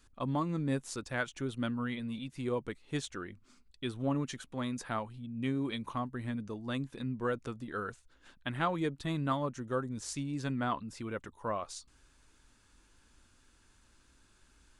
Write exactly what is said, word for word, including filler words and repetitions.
Among the myths attached to his memory in the Ethiopic history is one which explains how he knew and comprehended the length and breadth of the earth, and how he obtained knowledge regarding the seas and mountains he would have to cross.